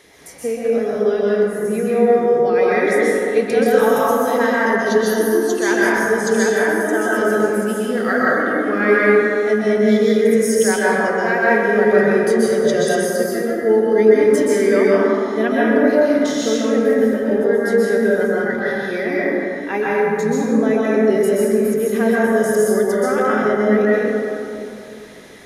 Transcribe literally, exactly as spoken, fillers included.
Take a look at zero wires. It does also have adjustable straps. The straps down, as you can see here, are wired, and then here is the strap on the back. You are going to adjust. Super cool, great material. Then I'm going to go ahead and show you and flip over to the front part here. I do like this. As you can see, it has a sports bra, and then right